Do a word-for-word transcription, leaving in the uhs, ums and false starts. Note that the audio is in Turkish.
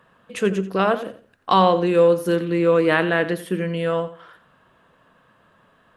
Çocuklar ağlıyor, zırlıyor, yerlerde sürünüyor.